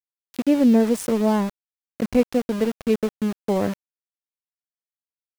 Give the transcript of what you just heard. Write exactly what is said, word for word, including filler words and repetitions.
She gave a nervous little laugh, and picked up a bit of paper from the floor.